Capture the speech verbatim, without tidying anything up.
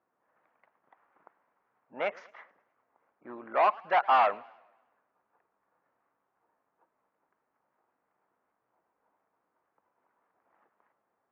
Next, you lock the arm